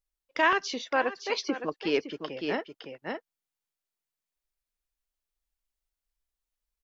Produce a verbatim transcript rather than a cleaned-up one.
Kaartsjes foar it festival keapje kinne?